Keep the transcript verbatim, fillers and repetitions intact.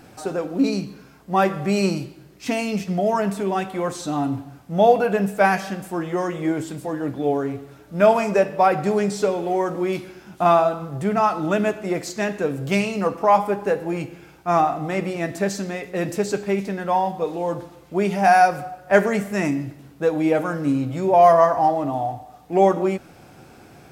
so that we might be changed more into like your Son, molded and fashioned for your use and for your glory, knowing that by doing so, Lord, we uh, do not limit the extent of gain or profit that we uh, maybe anticipate, anticipate in it all, but Lord, we have everything that we ever need. You are our all in all. Lord, we